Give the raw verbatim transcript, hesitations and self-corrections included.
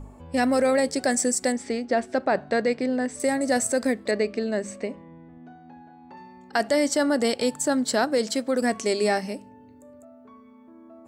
ह्या मुरवड्याची कन्सिस्टन्सी जास्त पातळ देखील नसते आणि जास्त घट्ट देखील नसते। आता ह्याच्यामध्ये एक चमचा वेलची पूड घातलेली आहे।